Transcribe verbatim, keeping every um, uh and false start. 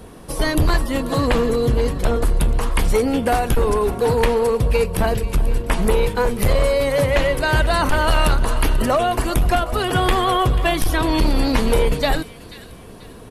से मजबूर था, जिंदा लोगों के घर में अंधेरा रहा, लोग कब्रों पे शम्में जल